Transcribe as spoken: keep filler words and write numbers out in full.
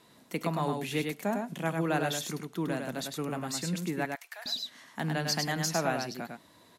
Té com a objecte regular l'estructura de les programacions didàctiques en l'ensenyança bàsica.